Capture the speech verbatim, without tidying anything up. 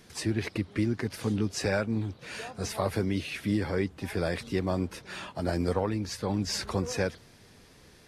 Zürich gepilgert von Luzern. Das war für mich wie heute vielleicht jemand an ein Rolling Stones Konzert